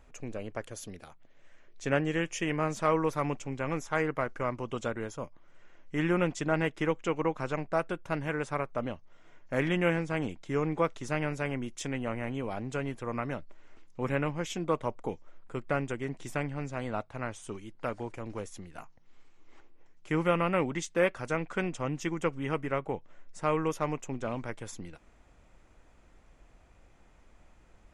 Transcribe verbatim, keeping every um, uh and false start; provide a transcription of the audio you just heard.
총장이 밝혔습니다. 지난 일 일 취임한 사울로 사무총장은 사 일 발표한 보도자료에서 인류는 지난해 기록적으로 가장 따뜻한 해를 살았다며 엘니뇨 현상이 기온과 기상현상에 미치는 영향이 완전히 드러나면 올해는 훨씬 더 덥고 극단적인 기상현상이 나타날 수 있다고 경고했습니다. 기후변화는 우리 시대의 가장 큰 전지구적 위협이라고 사울로 사무총장은 밝혔습니다.